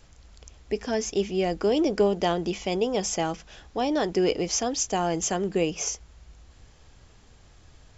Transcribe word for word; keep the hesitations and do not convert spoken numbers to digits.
Because if you're going to go down defending yourself, why not do it with some style and some grace?